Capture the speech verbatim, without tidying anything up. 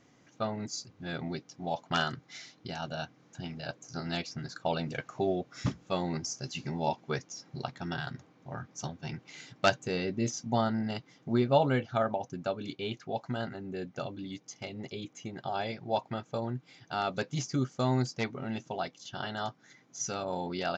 phones uh, with Walkman. Yeah, the thing that Sony Ericsson is calling their cool phones that you can walk with like a man or something. But uh, this one, uh, we've already heard about the W eight Walkman and the W ten eighteen i Walkman phone, uh, but these two phones, they were only for like China. So yeah,